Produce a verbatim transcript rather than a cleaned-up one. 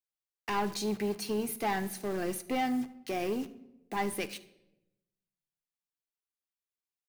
L G B T stands for lesbian, gay, bisexual.